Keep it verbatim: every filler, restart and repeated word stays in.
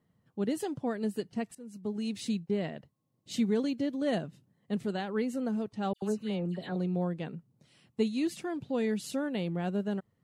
What is important is that Texans believe she did. She really did live, and for that reason, the hotel was named Ellie Morgan. They used her employer's surname rather than her